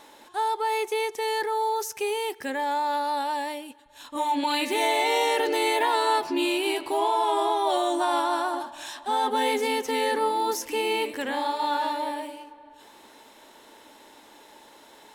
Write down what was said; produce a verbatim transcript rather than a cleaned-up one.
обойди ты русский край. О, мой верный раб Микола, обойди ты русский край.